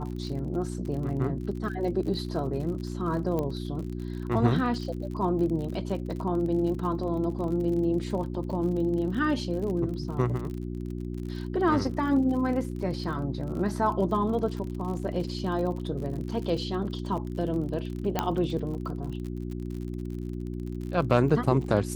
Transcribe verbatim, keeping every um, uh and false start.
yapayım, nasıl diyeyim, Hı hı. hani, bir tane bir üst alayım, sade olsun. Hı Onu hı. her şeyle kombinleyeyim. Etekle kombinleyeyim, pantolonla kombinleyeyim, şortla kombinleyeyim, her şeyle uyum Hı hı. sağlayayım. Birazcık Hımm. daha minimalist yaşamcıyım. Mesela odamda da çok fazla eşya yoktur benim. Tek eşyam kitaplarımdır. Bir de abajurum, bu kadar. Ya, ben de Sen? tam tersi.